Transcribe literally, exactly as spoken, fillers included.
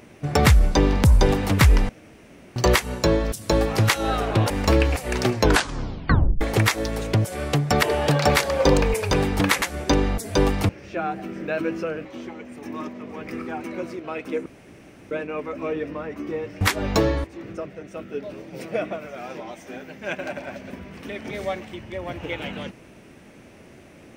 Shot, never turn, shoot, so love the one you got, cause you might get ran over or you might get something, something. I don't know, I lost it. Keep me one, keep me one, kill, I got